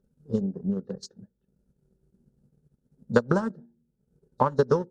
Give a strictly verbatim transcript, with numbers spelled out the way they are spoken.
in the New Testament. The blood on the door